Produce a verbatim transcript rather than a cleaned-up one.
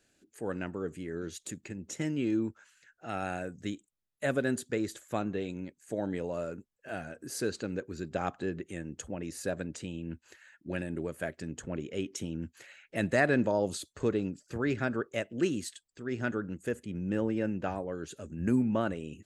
for a number of years to continue uh, the evidence-based funding formula uh, system that was adopted in twenty seventeen, went into effect in twenty eighteen. And that involves putting three hundred, at least three hundred fifty million dollars of new money